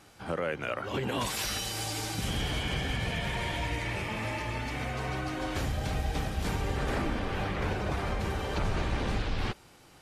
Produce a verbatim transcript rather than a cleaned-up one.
Райнер. Райнер.